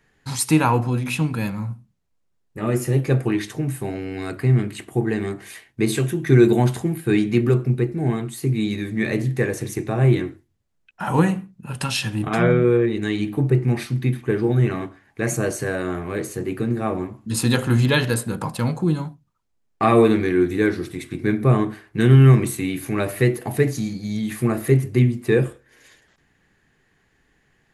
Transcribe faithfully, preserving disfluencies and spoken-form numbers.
booster la reproduction quand même, hein. Ah ouais, c'est vrai que là, pour les Schtroumpfs, on a quand même un petit problème, hein. Mais surtout que le grand Schtroumpf, euh, il débloque complètement, hein. Tu sais qu'il est devenu addict à la salle, c'est pareil, hein. Ah ouais? Attends, je savais Ah plus. ouais, ouais, non, il est complètement shooté toute la journée, là, hein. Là, ça, ça, ouais, ça déconne grave, hein. Mais ça veut dire que le village, là, ça doit partir en couille, non? Ah ouais, non, mais le village, je t'explique même pas, hein. Non, non, non, mais c'est, ils font la fête. En fait, ils, ils font la fête dès huit heures.